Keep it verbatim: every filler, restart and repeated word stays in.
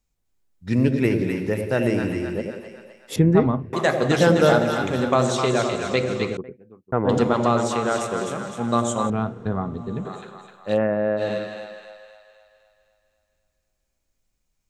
Günlükle ilgili, defterle ilgili. Şimdi tamam. Bir dakika dur şimdi ben ilk önce bazı şeyler söyleyeceğim. Bekle bekle. Tamam. Önce ben bazı şeyler söyleyeceğim. Ondan sonra devam edelim. Ee,